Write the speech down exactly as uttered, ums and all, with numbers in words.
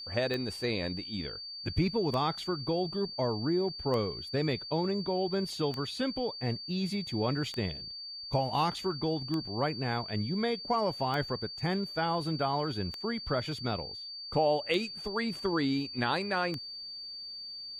head in the sand either. The people with Oxford Gold Group are real pros. They make owning gold and silver simple and easy to understand. Call Oxford Gold Group right now, and you may qualify for up to ten thousand dollars in free precious metals. Call eight three three, nine nine